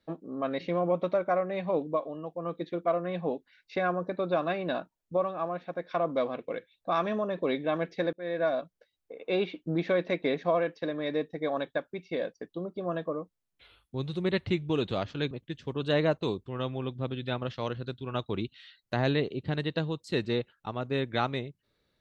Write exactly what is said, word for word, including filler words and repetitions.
মানে সীমাবদ্ধতার কারণেই হোক বা অন্য কোনো কিছুর কারণেই হোক, সে আমাকে তো জানাই না, বরং আমার সাথে খারাপ ব্যবহার করে। তো আমি মনে করি গ্রামের ছেলেমেয়েরা এই বিষয় থেকে শহরের ছেলে মেয়েদের থেকে অনেকটা পিছিয়ে আছে। তুমি কি মনে করো? বন্ধু, তুমি এটা ঠিক বলেছো। আসলে একটি ছোট জায়গা তো, তুলনামূলকভাবে যদি আমরা শহরের সাথে তুলনা করি, তাহলে এখানে যেটা হচ্ছে যে আমাদের গ্রামে